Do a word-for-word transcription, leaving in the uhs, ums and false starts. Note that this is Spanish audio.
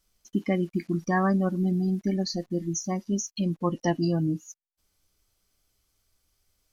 dificultaba enormemente los aterrizajes en portaaviones.